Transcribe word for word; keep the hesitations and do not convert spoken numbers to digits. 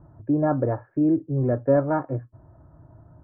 Argentina, Brasil, Inglaterra, España.